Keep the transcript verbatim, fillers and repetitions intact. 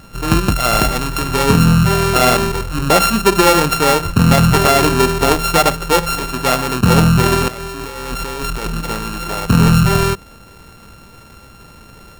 free, uh, anything goes. Um, you must use the daily intro. That's provided with both setup books. If you're downloading both, there is a two daily intros, so you can use uh, both.